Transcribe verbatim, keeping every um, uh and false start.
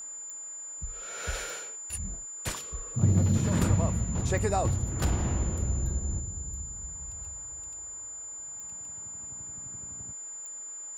I got the shots above. Check it out.